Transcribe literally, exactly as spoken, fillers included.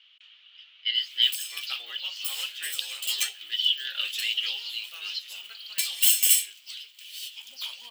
It is named for Ford C. Frick, former commissioner of Major League Baseball.